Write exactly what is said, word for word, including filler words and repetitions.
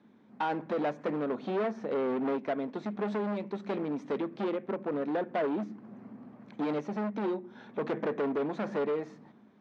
ante las tecnologías, eh, medicamentos y procedimientos que el Ministerio quiere proponerle al país, y en ese sentido lo que pretendemos hacer es